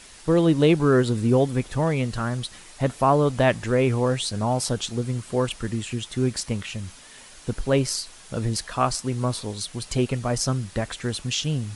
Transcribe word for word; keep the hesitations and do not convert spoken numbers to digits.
Burly laborers of the old Victorian times had followed that dray horse and all such living force producers to extinction. The place of his costly muscles was taken by some dexterous machine.